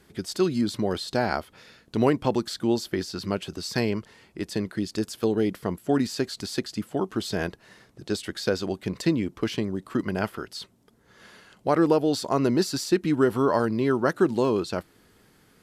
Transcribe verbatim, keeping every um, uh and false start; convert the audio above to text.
It could still use more staff. Des Moines Public Schools faces much of the same. It's increased its fill rate from forty-six to sixty-four percent. The district says it will continue pushing recruitment efforts. Water levels on the Mississippi River are near record lows after